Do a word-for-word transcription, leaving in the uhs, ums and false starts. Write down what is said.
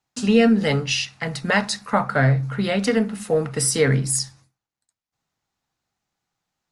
Liam Lynch and Matt Crocco created and performed the series.